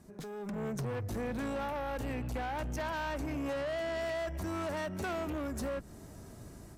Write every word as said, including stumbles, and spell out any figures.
तो मुझे फिर और क्या चाहिए, तू है तो मुझे